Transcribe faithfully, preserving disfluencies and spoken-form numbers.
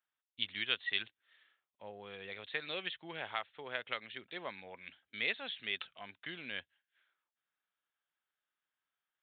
I lytter til. Og øh, jeg kan fortælle noget, vi skulle have haft på her klokken syv. Det var Morten Messerschmidt om gyldne